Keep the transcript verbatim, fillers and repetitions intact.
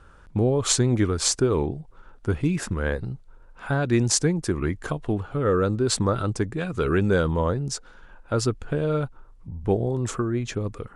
More singular still, the heath-men had instinctively coupled her and this man together in their minds as a pair born for each other.